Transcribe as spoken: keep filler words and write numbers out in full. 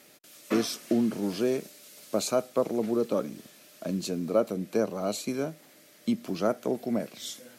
És un roser passat per laboratori, engendrat en terra àcida i posat al comerç.